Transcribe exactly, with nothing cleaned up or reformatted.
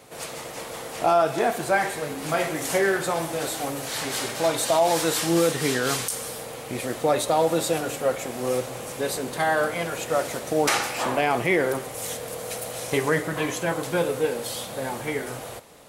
Uh, Jeff has actually made repairs on this one. He's replaced all of this wood here. He's replaced all this inner structure wood. This entire inner structure portion down here, he reproduced every bit of this down here.